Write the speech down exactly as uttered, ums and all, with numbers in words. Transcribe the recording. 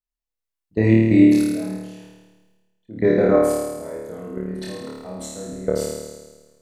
They manage to get off. I don't really talk outside the office.